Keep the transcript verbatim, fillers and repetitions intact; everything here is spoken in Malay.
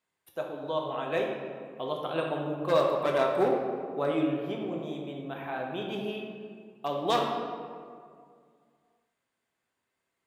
Aftahullahu alai, Allah Ta'ala membuka kepada aku, wa yulhimuni min mahamidihi, Allah